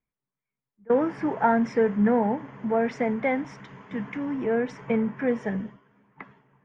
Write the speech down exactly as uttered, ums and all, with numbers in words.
Those who answered no were sentenced to two years in prison.